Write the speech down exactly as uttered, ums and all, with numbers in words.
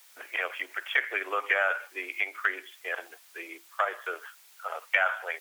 you know, if you particularly look at the increase in the price of uh, gasoline